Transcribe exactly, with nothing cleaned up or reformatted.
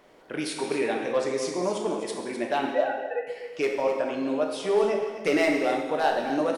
riscoprire tante cose che si conoscono e scoprirne tante altre che portano innovazione, tenendo ancorata l'innovazione